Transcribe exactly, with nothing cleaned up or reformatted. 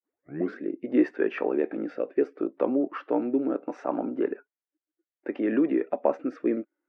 Мысли и действия человека не соответствуют тому, что он думает на самом деле. Такие люди опасны своим